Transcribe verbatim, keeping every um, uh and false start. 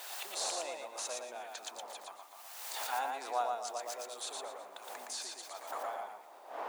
He was slain on the same night as Mortimer, and his lands, like those of Sir Rowland, had been seized by the Crown.